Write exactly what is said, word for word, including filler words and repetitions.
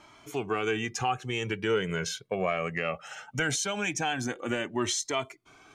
Brother, you talked me into doing this a while ago. There's so many times that, that we're stuck